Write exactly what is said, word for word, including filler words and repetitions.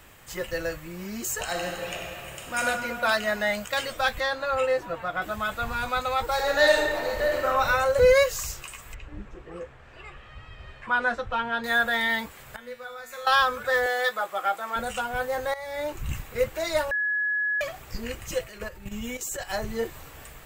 Cia televisi aja. Mana tintanya Neng? Kan dipakai nulis. Bapak kata mata mana matanya Neng? Ini dibawa alis. Mana setangannya Neng? Kan dibawa selampe. Bapak kata mana tangannya Neng? Itu yang ini cia televisi aja.